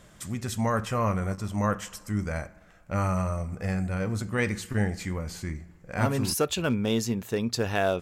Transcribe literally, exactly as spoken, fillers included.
we just march on, and I just marched through that. Um, and uh, it was a great experience, U S C. Absolutely. I mean, such an amazing thing to have